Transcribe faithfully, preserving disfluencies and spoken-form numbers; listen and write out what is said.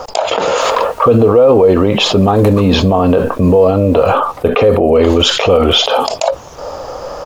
When the railway reached the manganese mine at Moanda, the cableway was closed.